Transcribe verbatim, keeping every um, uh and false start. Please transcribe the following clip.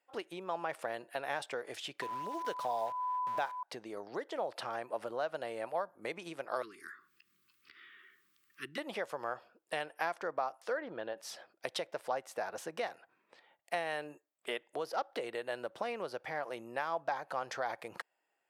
emailed my friend and asked her if she could move the call back to the original time of eleven a.m. or maybe even earlier. I didn't hear from her, and after about thirty minutes, I checked the flight status again, and it was updated, and the plane was apparently now back on track and